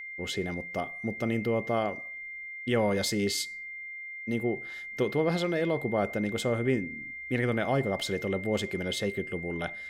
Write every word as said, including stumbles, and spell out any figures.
siinä, mutta, mutta niin tuota, joo, ja siis niin kuin, tuo, tuo on vähän sellainen elokuva, että niin kuin se on hyvin mielenkiintoinen aikakapseli tuolle vuosikymmenelle seitsemänkymmentäluvulle,